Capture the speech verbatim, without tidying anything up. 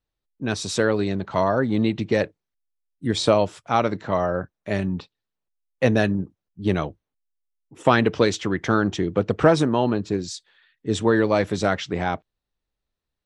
necessarily in the car. You need to get yourself out of the car and, and then, you know, find a place to return to. But the present moment is, is where your life is actually happening.